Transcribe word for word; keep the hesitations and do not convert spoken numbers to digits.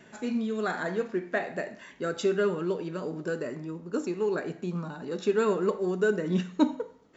asking you lah, are you prepared that your children will look even older than you because you look like eighteen mah your children will look older than you